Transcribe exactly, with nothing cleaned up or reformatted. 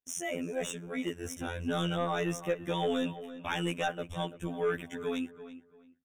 saying maybe I should read it this time. No, no, I just kept going. Finally got the pump to work after going